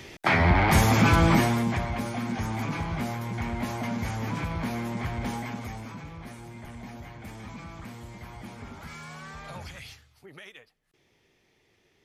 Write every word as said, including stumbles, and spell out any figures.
Okay, we made it.